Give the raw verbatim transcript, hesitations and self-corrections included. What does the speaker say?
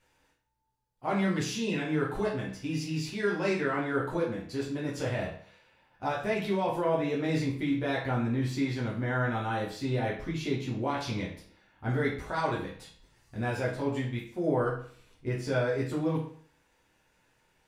on your machine, on your equipment. He's, he's here later on your equipment, just minutes ahead. Uh, thank you all for all the amazing feedback on the new season of Maron on I F C. I appreciate you watching it. I'm very proud of it. And as I've told you before, it's, uh, it's a little...